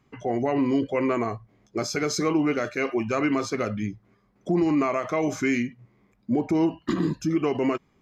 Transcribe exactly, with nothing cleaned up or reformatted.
kɔnvoi ninnu kɔnɔna na nka sɛgɛsɛgɛliw bɛ ka kɛ o jaabi ma se ka di kunun narakaw fɛ yen moto tigi dɔ bama